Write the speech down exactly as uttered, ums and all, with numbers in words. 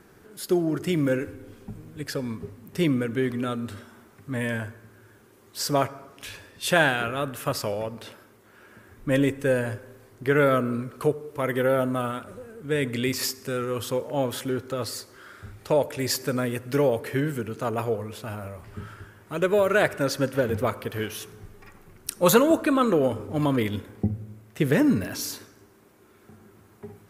stor timmer, liksom, timmerbyggnad med svart kärad fasad med lite grön, koppargröna vägglister, och så avslutas taklisterna i ett drakhuvud åt alla håll så här. Ja, det var räknat som ett väldigt vackert hus. Och sen åker man då, om man vill, till Vännäs.